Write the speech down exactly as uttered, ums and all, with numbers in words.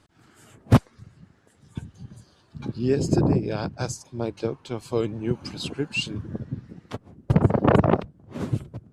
Yesterday I asked my doctor for a new prescription.